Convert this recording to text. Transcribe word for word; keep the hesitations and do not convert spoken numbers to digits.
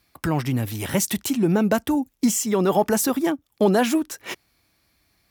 Planche du navire, reste-t-il le même bateau? Ici, on ne remplace rien, on ajoute.